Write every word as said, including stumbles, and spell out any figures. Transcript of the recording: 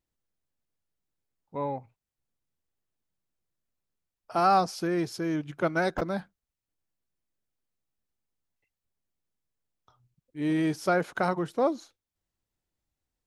Qual? Ah, sei, sei, o de caneca, né? E sai ficar gostoso?